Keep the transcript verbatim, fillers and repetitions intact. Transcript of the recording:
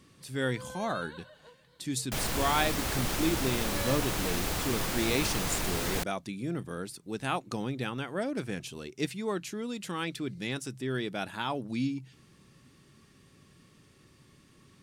It's very hard to subscribe completely and devotedly to a creation story about the universe without going down that road eventually. If you are truly trying to advance a theory about how we